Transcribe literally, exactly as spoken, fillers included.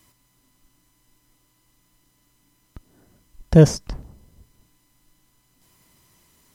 Test.